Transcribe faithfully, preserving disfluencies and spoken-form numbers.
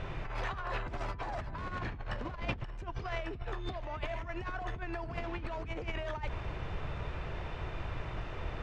Football, and Ronaldo finna win, we gon' get hit it like